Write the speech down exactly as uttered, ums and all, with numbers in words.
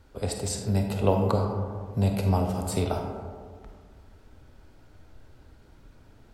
Estis nek longa, nek malfacila.